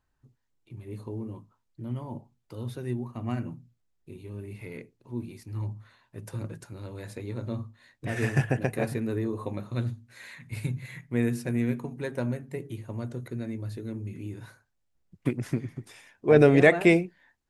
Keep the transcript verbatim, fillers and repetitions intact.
Y me dijo uno, no, no, todo se dibuja a mano. Y yo dije, uy, no, esto, esto no lo voy a hacer yo, no. Está bien, me quedo haciendo dibujo mejor. Y me desanimé completamente y jamás toqué una animación en mi vida. Bueno, Hacía mira más, que,